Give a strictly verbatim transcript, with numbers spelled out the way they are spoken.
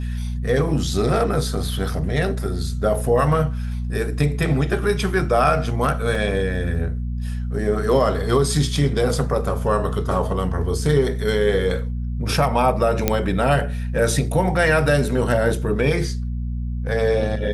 é usando essas ferramentas da forma. É, tem que ter muita criatividade. ma- é, eu, eu- olha, eu assisti dessa plataforma que eu estava falando para você, é, um chamado lá de um webinar, é assim, como ganhar dez mil reais por mês